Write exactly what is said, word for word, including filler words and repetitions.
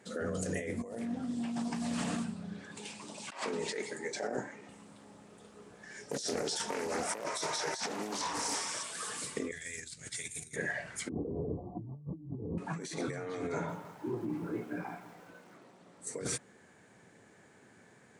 Starting with an A chord. Then you take your guitar. This one has twenty-one frets or six strings. And your A is by taking your pushing down on the fourth.